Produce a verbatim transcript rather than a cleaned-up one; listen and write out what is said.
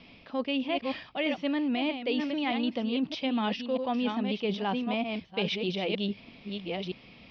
हो गई है और इस ज़िमन में तेईसवीं आईनी तरमीम छह मार्च को कौमी असम्बली के इजलास में पेश की जाएगी।